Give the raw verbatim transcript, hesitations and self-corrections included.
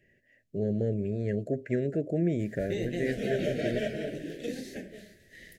Uma maminha, um cupim eu nunca comi, cara. Eu achei-